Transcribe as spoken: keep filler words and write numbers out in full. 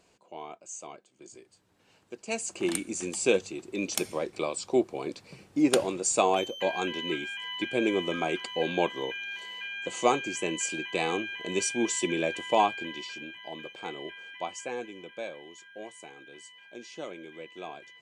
require a site visit. The test key is inserted into the break glass core point either on the side or underneath, depending on the make or model. The front is then slid down, and this will simulate a fire condition on the panel by sounding the bells or sounders and showing a red light,